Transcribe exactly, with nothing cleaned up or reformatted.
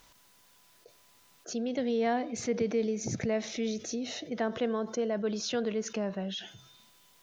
Timidria essaie d'aider les esclaves fugitifs et d'implémenter l'abolition de l'esclavage.